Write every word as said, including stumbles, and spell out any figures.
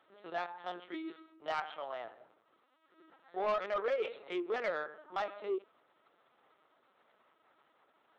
that country's national anthem. Or in a race, a winner might take